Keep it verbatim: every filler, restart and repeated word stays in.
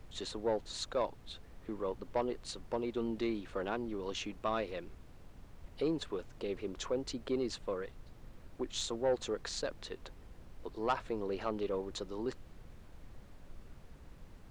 to Sir Walter Scott, who wrote the Bonnets of Bonnie Dundee for an annual issued by him. Ainsworth gave him twenty guineas for it, which Sir Walter accepted, but laughingly handed over to the lit